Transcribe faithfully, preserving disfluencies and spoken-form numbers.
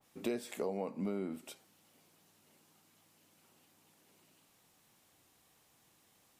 The disc I want moved.